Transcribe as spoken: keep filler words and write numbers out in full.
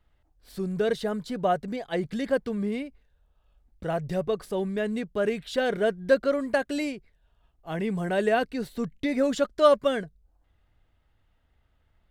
सुंदरश्यामची बातमी ऐकली का तुम्ही? प्राध्यापक सौम्यांनी परीक्षा रद्द करून टाकली आणि म्हणाल्या की सुट्टी घेऊ शकतो आपण!